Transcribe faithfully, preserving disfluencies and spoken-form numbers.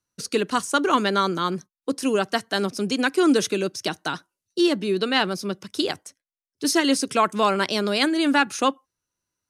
skulle passa bra med en annan och tror att detta är något som dina kunder skulle uppskatta. Erbjud dem även som ett paket. Du säljer såklart varorna en och en i din webbshop,